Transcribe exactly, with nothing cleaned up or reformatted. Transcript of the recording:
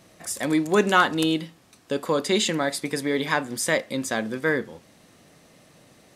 And we would not need the quotation marks because we already have them set inside of the variable.